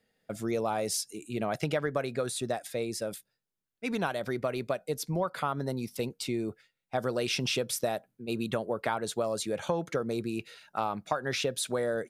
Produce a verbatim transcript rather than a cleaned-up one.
I've realized, you know, I think everybody goes through that phase of, maybe not everybody, but it's more common than you think to have relationships that maybe don't work out as well as you had hoped, or maybe um, partnerships where